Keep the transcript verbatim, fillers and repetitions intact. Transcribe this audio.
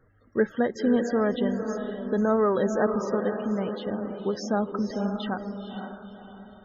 Reflecting its origins, the novel is episodic in nature, with self-contained chapters.